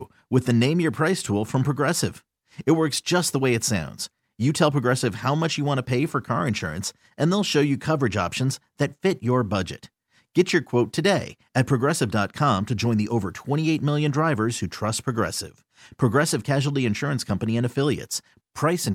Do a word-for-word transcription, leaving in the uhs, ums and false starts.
with the Name Your Price tool from Progressive. It works just the way it sounds. You tell Progressive how much you want to pay for car insurance, and they'll show you coverage options that fit your budget. Get your quote today at Progressive dot com to join the over twenty-eight million drivers who trust Progressive. Progressive Casualty Insurance Company and Affiliates. Price and